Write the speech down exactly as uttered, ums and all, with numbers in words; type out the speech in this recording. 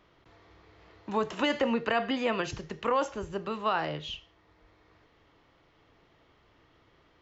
Вот в этом и проблема, что ты просто забываешь.